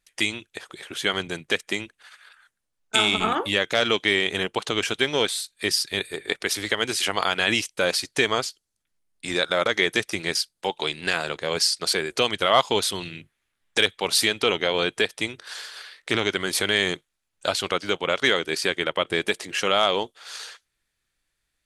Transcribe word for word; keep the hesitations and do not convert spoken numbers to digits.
testing, ex- exclusivamente en testing. Y, Ajá. y acá lo que en el puesto que yo tengo es, es eh, eh, específicamente se llama analista de sistemas. Y de- la verdad que de testing es poco y nada. Lo que hago es, no sé, de todo mi trabajo es un tres por ciento lo que hago de testing, que es lo que te mencioné hace un ratito por arriba, que te decía que la parte de testing yo la hago.